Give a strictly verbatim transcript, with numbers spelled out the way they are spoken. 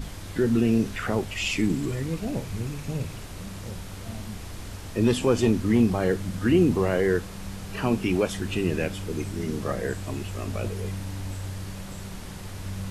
dribbling trout shoe. There you go. There you go. Um, and this was in Greenbrier, Greenbrier County, West Virginia. That's where the Greenbrier comes from, by the way.